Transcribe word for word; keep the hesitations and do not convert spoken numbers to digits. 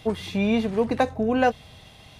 ओ शीश ब्रो, कितना कूल लग